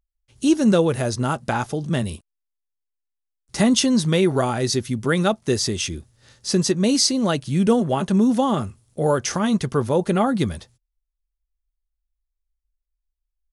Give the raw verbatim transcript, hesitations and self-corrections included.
even though it has not baffled many. Tensions may rise if you bring up this issue, since it may seem like you don't want to move on or are trying to provoke an argument.